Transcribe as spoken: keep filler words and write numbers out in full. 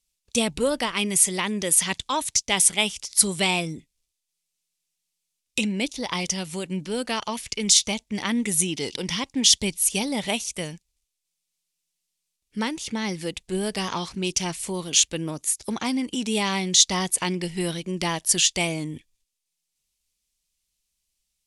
Der Bürger eines Landes hat oft das Recht zu wählen. Im Mittelalter wurden Bürger oft in Städten angesiedelt und hatten spezielle Rechte. Manchmal wird Bürger auch metaphorisch benutzt, um einen idealen Staatsangehörigen darzustellen.